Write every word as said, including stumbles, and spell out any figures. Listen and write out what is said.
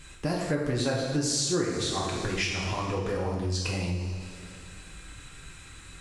That represents the serious occupation of Hondo Bill and his gang.